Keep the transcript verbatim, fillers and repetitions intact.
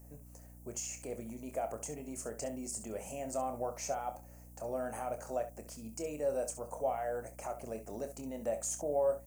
which gave a unique opportunity for attendees to do a hands-on workshop to learn how to collect the key data that's required, calculate the lifting index score,